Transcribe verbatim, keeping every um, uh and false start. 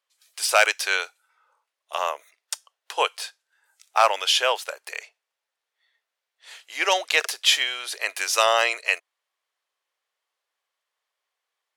decided to um, put out on the shelves that day. You don't get to choose and design and